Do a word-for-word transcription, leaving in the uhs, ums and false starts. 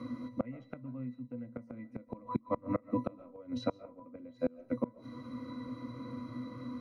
Bai eskatuko dizute nekazaritza ekologikoan onartuta dagoen sala bordelesa erosteko?